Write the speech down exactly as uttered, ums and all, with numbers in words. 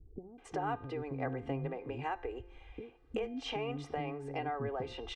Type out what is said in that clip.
stopped doing everything to make me happy, it changed things in our relationship.